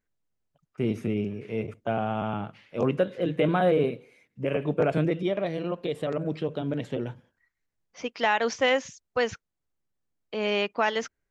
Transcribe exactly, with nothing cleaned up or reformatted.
Sí, sí, está. Ahorita el tema de, de recuperación de tierras es lo que se habla mucho acá en Venezuela. Sí, claro, ustedes, pues, eh, ¿cuáles